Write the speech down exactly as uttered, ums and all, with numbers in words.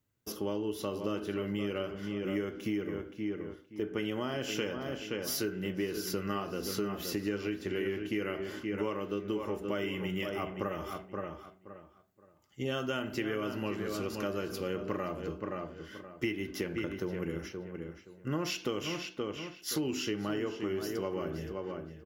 Хвалу Создателю мира Йокиру. Ты понимаешь это? Сын Небес Синада, сын Вседержителя Йокира, города духов по имени Апрах. Я дам тебе возможность рассказать свою правду перед тем, как ты умрешь. Ну что ж, слушай мое повествование.